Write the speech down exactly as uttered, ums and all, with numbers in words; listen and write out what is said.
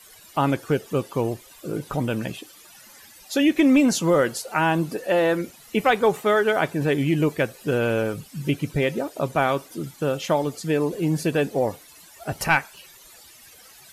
unequivocal uh, condemnation. So you can mince words, and um, if I go further, I can say you look at the Wikipedia about the Charlottesville incident or attack.